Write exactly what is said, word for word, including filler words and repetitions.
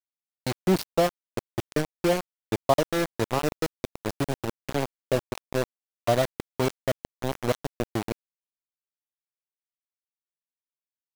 injusta exigencia de padres, de madres, de vecinos, de vecinos, para que puedan tener un gran